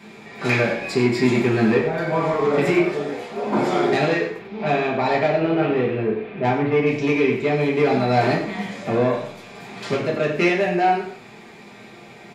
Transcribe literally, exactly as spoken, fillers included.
നമ്മുടെ ചേച്ചി ഇരിക്കുന്നുണ്ട്. ചേച്ചി, ഞങ്ങൾ പാലക്കാട് നിന്നാണ് വരുന്നത്. രാമശ്ശേരി ഇഡ്ഡലി കഴിക്കാൻ വേണ്ടി വന്നതാണ്. അപ്പോൾ ഇവിടുത്തെ പ്രത്യേകത എന്താണ്?